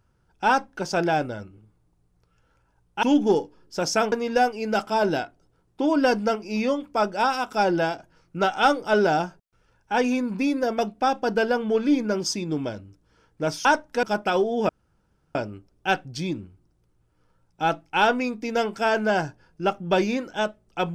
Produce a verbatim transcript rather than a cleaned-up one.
at kasalanan. At sugo sa sangkanilang inakala, tulad ng iyong pag-aakala na ang ala ay hindi na magpapadalang muli ng sinuman, na at kakatauhan at jin. At aming tinangka na lakbayin at